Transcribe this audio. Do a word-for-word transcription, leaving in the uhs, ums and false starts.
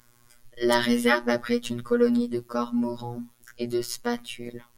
La réserve abrite une colonie de cormorans et de spatules.